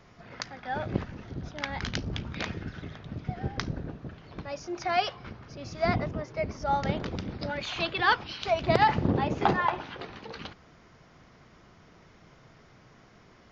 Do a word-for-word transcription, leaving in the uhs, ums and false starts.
Like up. See that? Nice and tight. So you see that? That's going to start dissolving. You want to shake it up, shake it up, nice and nice.